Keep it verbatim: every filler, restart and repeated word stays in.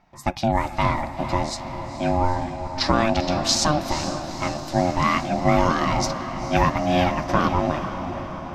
It's the key right there, because you were trying to do something, and through that you realized you haven't had a problem with it.